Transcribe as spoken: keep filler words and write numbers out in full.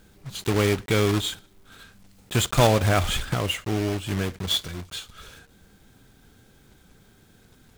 That's the way it goes. Just call it house, house rules. You make mistakes.